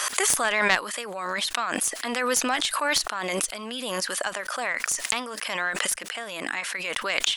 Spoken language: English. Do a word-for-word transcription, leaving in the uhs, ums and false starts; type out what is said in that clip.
This letter met with a warm response, and there was much correspondence and meetings with other clerics, Anglican or Episcopalian, I forget which.